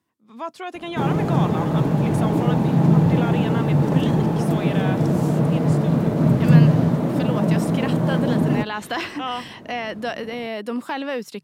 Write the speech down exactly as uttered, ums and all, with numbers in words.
Vad tror du att det kan göra med galan? Att liksom från en Partille Arena med publik så är det ja, men förlåt, jag skrattade lite när jag läste. Ja. de, de själva uttrycker